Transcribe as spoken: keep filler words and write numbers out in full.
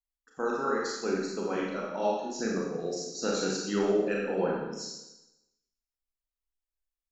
further excludes the weight of all consumables such as fuel and oils.